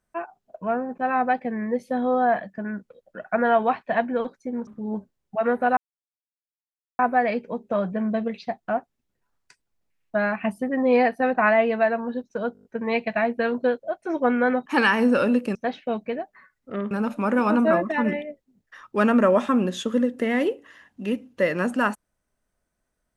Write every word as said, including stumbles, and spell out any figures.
وانا طالعة بقى كان لسه هو كان، انا روحت قبل اختي المفروض، وانا طالعة بقى لقيت قطة قدام باب الشقة. فحسيت ان هي سابت عليا بقى لما شفت قطة، ان هي كانت عايزة ممكن قطة صغننة في انا عايزه اقولك ان المستشفى وكده. اه. انا في مره وانا فسابت مروحه من عليا. وانا مروحه من الشغل بتاعي، جيت نازله على